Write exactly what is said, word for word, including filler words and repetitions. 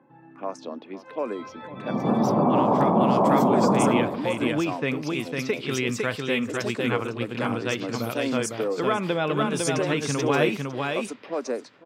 passed on to his colleagues and contempt officers. On our travel, on our travel Wikipedia, we think we think particularly interesting. We can have a conversation about it. So the random element has been taken away. Of the project